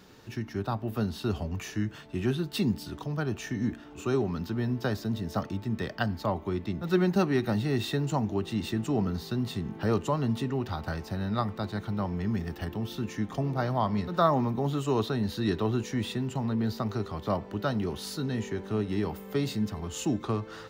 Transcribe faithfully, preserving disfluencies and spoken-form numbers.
区绝大部分是红区，也就是禁止空拍的区域，所以我们这边在申请上一定得按照规定。那这边特别感谢先创国际协助我们申请，还有专人进入塔台，才能让大家看到美美的台东市区空拍画面。那当然，我们公司所有摄影师也都是去先创那边上课考照，不但有室内学科，也有飞行场的术科，